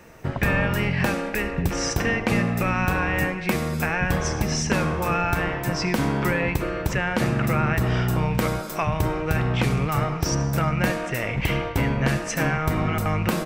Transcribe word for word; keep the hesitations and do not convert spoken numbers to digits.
Barely have bits to get by, and you ask yourself why, as you break down and cry over all that you lost on that day in that town on the